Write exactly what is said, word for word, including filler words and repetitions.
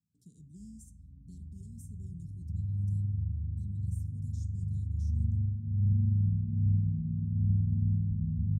که ابلیس در قیاس بین خود و آدم هم از خودش بیگانه شد